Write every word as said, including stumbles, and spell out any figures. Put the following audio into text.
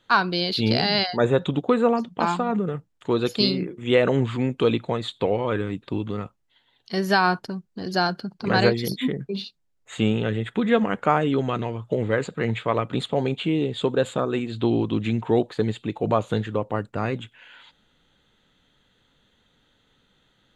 Ah, bem, acho que Sim, é. mas é tudo coisa lá do Tá. passado, né? Coisa Sim, que vieram junto ali com a história e tudo, né? exato, exato. Mas Tomara a que isso gente, mude. sim, a gente podia marcar aí uma nova conversa pra gente falar principalmente sobre essa lei do, do Jim Crow, que você me explicou bastante do apartheid.